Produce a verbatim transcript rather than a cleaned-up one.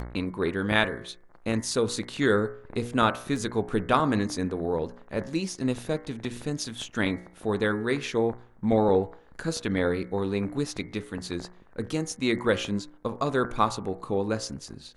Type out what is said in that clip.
in greater matters, and so secure, if not physical predominance in the world, at least an effective defensive strength for their racial, moral, customary, or linguistic differences against the aggressions of other possible coalescences.